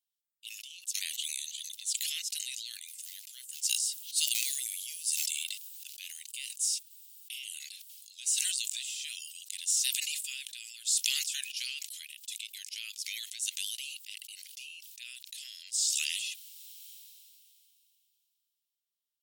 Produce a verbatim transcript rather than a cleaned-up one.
Indeed's matching engine is constantly learning from your preferences, so the more you use Indeed, the better it gets. And listeners of this show will get a seventy-five dollars sponsored job credit to get your jobs more visibility at Indeed dot com slash